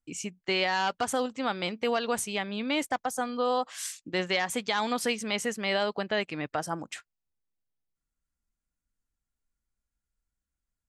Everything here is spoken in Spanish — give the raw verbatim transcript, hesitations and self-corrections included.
si te ha pasado últimamente o algo así. A mí me está pasando desde hace ya unos seis meses, me he dado cuenta de que me pasa mucho.